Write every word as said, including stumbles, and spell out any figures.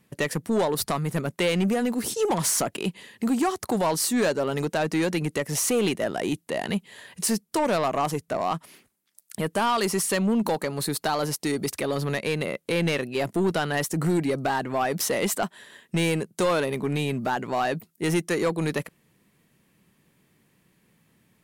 tiedätkö, puolustaa, mitä mä teen, niin vielä niin kuin himassakin, niin kuin jatkuvalla syötöllä niin kuin täytyy jotenkin tiedätkö, selitellä itseäni. Että se on todella rasittavaa. Ja tää oli siis se mun kokemus just tällaisesta tyypistä, kello on semmoinen en- energia. Puhutaan näistä good ja bad vibeseista. Niin toi oli niin, kuin niin bad vibe. Ja sitten joku nyt ehkä